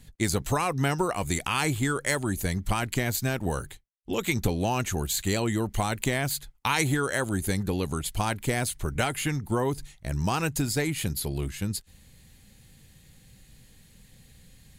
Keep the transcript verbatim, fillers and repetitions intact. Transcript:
is a proud member of the I Hear Everything Podcast Network. Looking to launch or scale your podcast? I Hear Everything delivers podcast production, growth, and monetization solutions